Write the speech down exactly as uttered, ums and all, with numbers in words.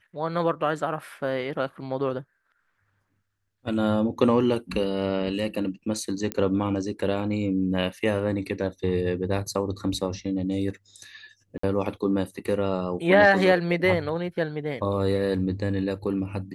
وانا برضو عايز اعرف آه، ايه رأيك في الموضوع ده. انا ممكن اقول لك آه، اللي هي كانت بتمثل ذكرى بمعنى ذكرى يعني إن فيها اغاني كده في بدايه ثوره خمسة وعشرين يناير. الواحد كل ما يفتكرها وكل ما يا هي تظهر قدامه. الميدان، اغنية يا الميدان. اه يا الميدان اللي هي كل ما حد